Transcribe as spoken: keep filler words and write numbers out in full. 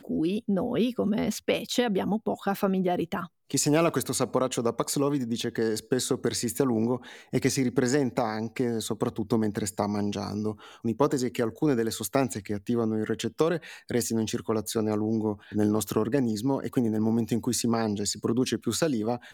cui noi come specie abbiamo poca familiarità. Chi segnala questo saporaccio da Paxlovid dice che spesso persiste a lungo e che si ripresenta anche e soprattutto mentre sta mangiando. Un'ipotesi è che alcune delle sostanze che attivano il recettore restino in circolazione a lungo nel nostro organismo e quindi nel momento in cui si mangia e si produce più saliva